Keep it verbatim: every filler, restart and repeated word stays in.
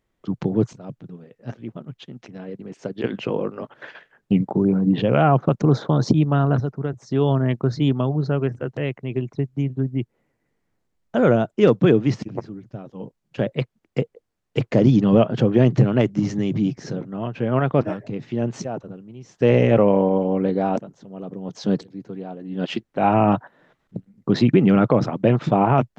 gruppo WhatsApp dove arrivano centinaia di messaggi al giorno in cui uno dice, ah, ho fatto lo sfondo, sì, ma la saturazione è così, ma usa questa tecnica, il tre D, il due D. Allora, io poi ho visto il risultato, cioè è, è- è carino, però, cioè, ovviamente non è Disney Pixar, no? Cioè è una cosa che è finanziata dal ministero, legata insomma alla promozione territoriale di una città, così, quindi è una cosa ben fatta,